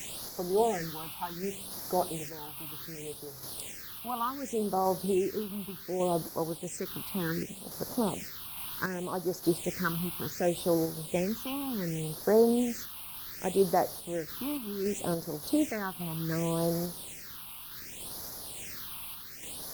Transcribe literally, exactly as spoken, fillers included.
from your own words, how you got involved with the community. Well, I was involved here even before I, I was the secretary of the club. Um, I just used to come here for social dancing and friends. I did that for a few years until two thousand nine.